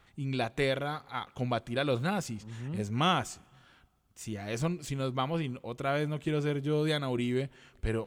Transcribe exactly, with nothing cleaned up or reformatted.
Inglaterra a combatir a los nazis. Uh-huh. Es más, si a eso, si nos vamos, y otra vez no quiero ser yo Diana Uribe, pero